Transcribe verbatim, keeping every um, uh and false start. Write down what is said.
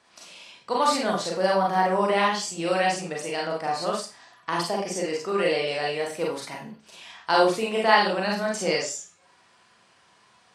Como si no, se puede aguantar horas y horas investigando casos hasta que se descubre la ilegalidad que buscan. Agustín, ¿qué tal? Buenas noches.